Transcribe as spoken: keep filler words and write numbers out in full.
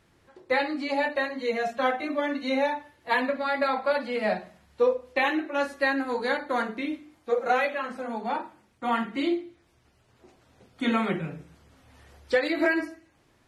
Ten जे है, ten जे है, starting point जे है, एंड पॉइंट आपका जे है, तो टेन प्लस टेन हो गया ट्वेंटी, तो राइट आंसर होगा ट्वेंटी किलोमीटर। चलिए फ्रेंड्स,